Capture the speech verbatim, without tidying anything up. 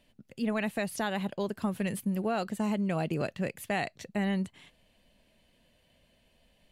you know, when I first started, I had all the confidence in the world because I had no idea what to expect. And